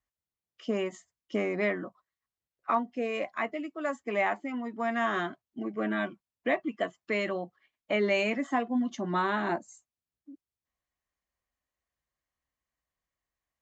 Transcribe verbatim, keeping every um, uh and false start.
que, es, que verlo. Aunque hay películas que le hacen muy buena, muy buenas réplicas, pero el leer es algo mucho más.